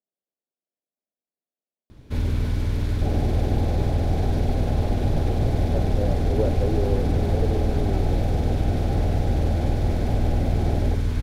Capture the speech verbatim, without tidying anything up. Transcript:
Guarda, io